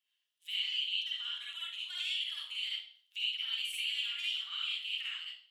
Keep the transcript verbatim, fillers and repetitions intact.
வேலையை வீட்டுல பாக்குறப்போ நிம்மதியா இருக்க முடியல. வீட்டு வேலையை செய்யறதுனால என் மாமியார் கேட்கறாங்க.